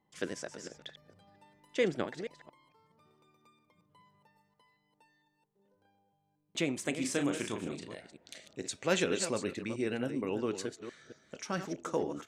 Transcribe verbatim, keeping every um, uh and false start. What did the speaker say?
for this episode. James nodded. James, thank you so much for talking to me today. It's a pleasure. It's lovely to be here in Edinburgh, although it's a, a trifle cold.